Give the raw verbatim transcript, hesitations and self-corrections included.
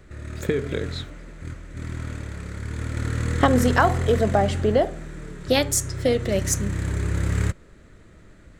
Fehlplex. Haben Sie auch Ihre Beispiele? Jetzt Fehlplexen.